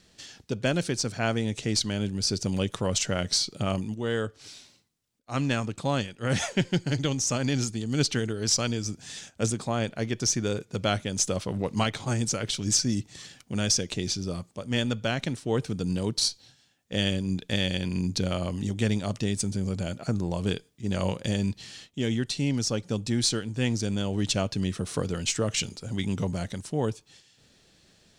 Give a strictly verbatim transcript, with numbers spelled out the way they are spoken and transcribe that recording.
The benefits of having a case management system like Crosstracks, um, where I'm now the client, right? I don't sign in as the administrator. I sign in as, as the client. I get to see the, the back end stuff of what my clients actually see when I set cases up. But man, the back and forth with the notes and, and, um, you know, getting updates and things like that. I love it, you know, and, you know, your team is like, they'll do certain things and they'll reach out to me for further instructions and we can go back and forth.